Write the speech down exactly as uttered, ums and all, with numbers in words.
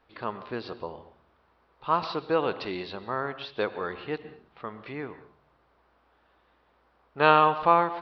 become visible. Possibilities emerge that were hidden from view. Now, far